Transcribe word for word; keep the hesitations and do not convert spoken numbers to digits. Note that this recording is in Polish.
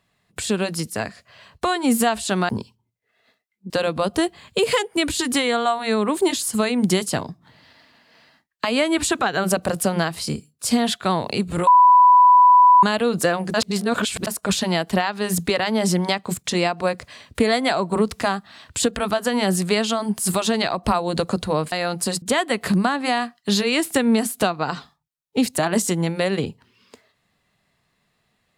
przy rodzicach, bo oni zawsze mani do roboty i chętnie przydzielą ją również swoim dzieciom. A ja nie przepadam za pracą na wsi, ciężką i brudną. Marudzę, gdyż do skoszenia trawy, zbierania ziemniaków czy jabłek, pielenia ogródka, przyprowadzenia zwierząt, zwożenia opału do kotłowi. Coś dziadek mawia, że jestem miastowa. I wcale się nie myli.